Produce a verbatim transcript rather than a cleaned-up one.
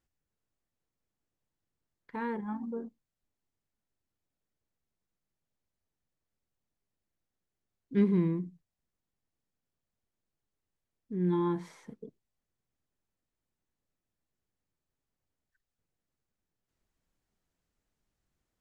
Caramba. Uhum. Nossa.